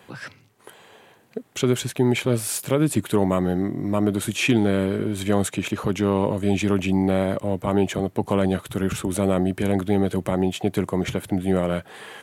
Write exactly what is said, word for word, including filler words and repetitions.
Przede wszystkim myślę z tradycji, którą mamy. Mamy dosyć silne związki, jeśli chodzi o, o więzi rodzinne, o pamięć o pokoleniach, które już są za nami. Pielęgnujemy tę pamięć nie tylko, myślę, w tym dniu, ale